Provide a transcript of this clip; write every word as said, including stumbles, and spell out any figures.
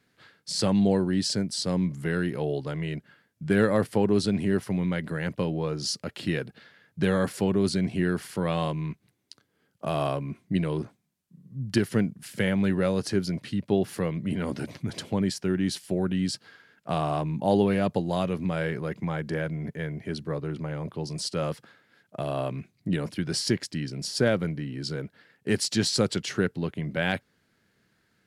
some more recent, some very old. I mean, there are photos in here from when my grandpa was a kid. There are photos in here from, um, you know, different family relatives and people from, you know, the, the twenties, thirties, forties, um, all the way up. A lot of my, like my dad and, and his brothers, my uncles and stuff, um, you know, through the sixties and seventies. And it's just such a trip looking back.